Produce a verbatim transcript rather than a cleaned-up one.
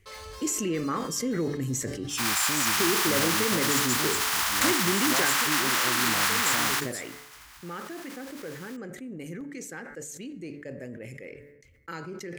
इसलिए माँ उसे रोक नहीं सकी। स्टेट लेवल पे मेडल जीते, फिर दिल्ली जाकर कराई। माता पिता तो प्रधानमंत्री नेहरू के साथ तस्वीर देखकर दंग रह गए। आगे चल